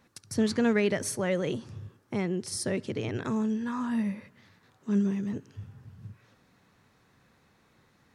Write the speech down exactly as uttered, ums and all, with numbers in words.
So I'm just going to read it slowly and soak it in. Oh, no. One moment.